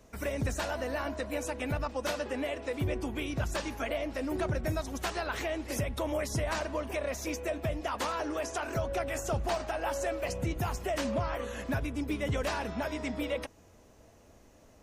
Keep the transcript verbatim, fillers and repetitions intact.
Frente, sal adelante, piensa que nada podrá detenerte. Vive tu vida, sé diferente, nunca pretendas gustarle a la gente. Sé como ese árbol que resiste el vendaval, o esa roca que soporta las embestidas del mar. Nadie te impide llorar, nadie te impide